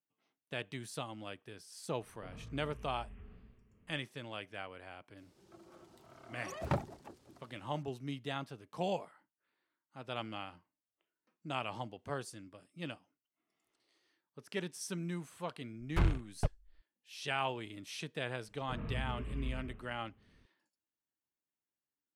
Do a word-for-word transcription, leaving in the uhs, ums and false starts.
that do something like this. So fresh. Never thought anything like that would happen. Man, fucking humbles me down to the core. Not that I'm not, not a humble person, but, you know. Let's get into some new fucking news, shall we? And shit that has gone down in the underground.